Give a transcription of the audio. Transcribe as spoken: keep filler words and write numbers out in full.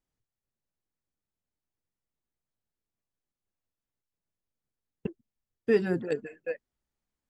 对对对对对。